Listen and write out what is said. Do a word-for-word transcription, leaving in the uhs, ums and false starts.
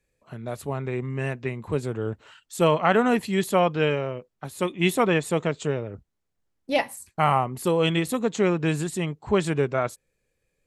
and that's when they met the Inquisitor. So I don't know if you saw the so you saw the Ahsoka trailer. Yes. Um. So in the Ahsoka trailer, there's this Inquisitor that's